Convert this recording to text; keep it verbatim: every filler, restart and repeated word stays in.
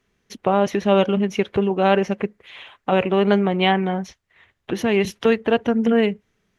espacios, a verlos en ciertos lugares, a que, a verlos en las mañanas. Pues ahí estoy tratando de,